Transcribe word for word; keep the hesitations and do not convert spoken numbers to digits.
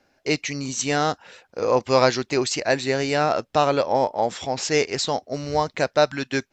et tunisien, euh, on peut rajouter aussi algérien, parlent en, en français et sont au moins capables de